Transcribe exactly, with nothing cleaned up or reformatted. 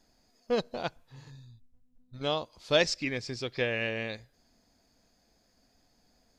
No, freschi nel senso che